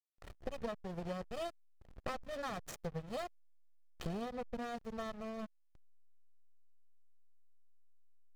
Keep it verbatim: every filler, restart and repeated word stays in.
Приготовили обед по двенадцатого лет, кинуть ради мамы.